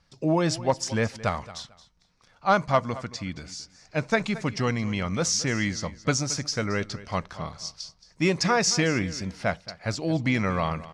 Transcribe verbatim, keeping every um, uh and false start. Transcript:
always what's left out. I'm Pavlo Phitidis, and thank you for joining me on this series of Business Accelerator podcasts. The entire series, in fact, has all been around